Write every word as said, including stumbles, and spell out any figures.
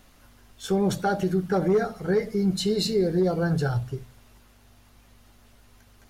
Sono stati tuttavia re-incisi e riarrangiati.